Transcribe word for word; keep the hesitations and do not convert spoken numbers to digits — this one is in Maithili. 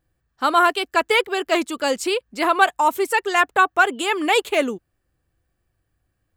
हम अहाँकेँ कतेक बेर कहि चुकल छी जे हमर ऑफिसक लैपटॉप पर गेम नहि खेलू?